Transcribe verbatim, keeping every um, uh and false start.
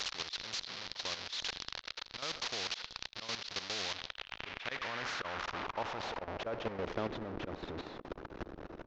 was instantly closed. No court, known to the law, would take on itself the office of judging the fountain of justice.